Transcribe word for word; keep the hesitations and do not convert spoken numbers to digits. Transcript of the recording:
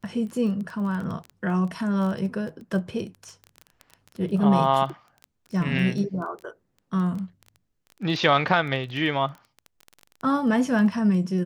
黑镜看完了，然后看了一个 The Pitt， 就一个美剧，啊、讲那个医疗的。嗯，嗯你喜欢看美剧吗？啊，蛮喜欢看美剧